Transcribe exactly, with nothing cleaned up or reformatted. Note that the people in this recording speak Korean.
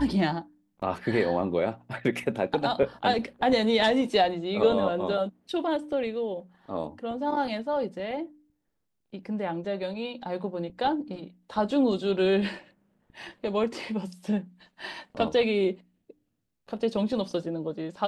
이야. 아 그게 영화인 거야? 이렇게 다 끝난 아, 거야? 아, 아니, 아니, 아니, 아니지, 아니지. 어, 이거는 어, 어, 완전 초반 스토리고, 어, 그런 상황에서 이제, 이, 근데 양자경이 알고 보니까, 이 다중우주를, 멀티버스, 어. 갑자기, 갑자기 정신 없어지는 거지.